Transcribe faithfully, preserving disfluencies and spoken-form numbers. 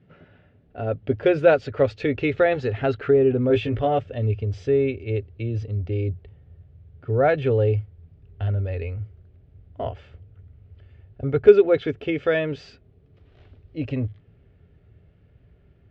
Uh, because that's across two keyframes, it has created a motion path, and you can see it is indeed gradually animating off. And because it works with keyframes, you can